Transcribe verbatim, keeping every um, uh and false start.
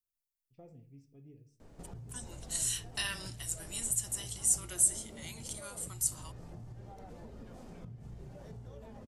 Ich weiß nicht, wie es bei dir ist. Ähm, also bei mir ist es tatsächlich so, dass ich eigentlich lieber von zu Hause